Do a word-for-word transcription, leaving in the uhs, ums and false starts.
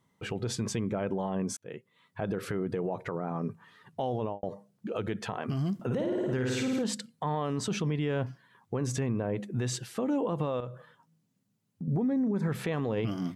social distancing guidelines. They had their food. They walked around. All in all, a good time. Mm-hmm. Then there surfaced on social media Wednesday night this photo of a woman with her family mm.